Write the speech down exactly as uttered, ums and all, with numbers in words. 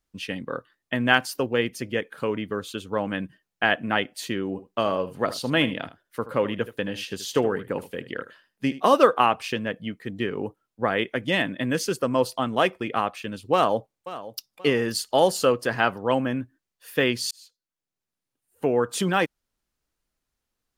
chamber. And that's the way to get Cody versus Roman at night two of WrestleMania, for Cody to finish his story, go figure. The other option that you could do, right, again, and this is the most unlikely option as well, well, well is also to have Roman face for two nights